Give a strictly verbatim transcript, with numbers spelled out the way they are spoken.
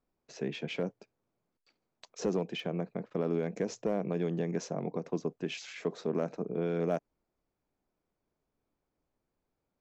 össze is esett. A szezont is ennek megfelelően kezdte, nagyon gyenge számokat hozott, és sokszor lát, lát